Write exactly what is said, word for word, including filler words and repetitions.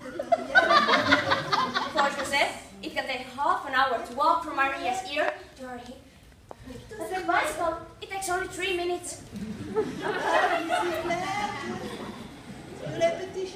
For Joseph, it can take half an hour to walk from Maria's ear to her hip. But with bicycle, it takes only three minutes.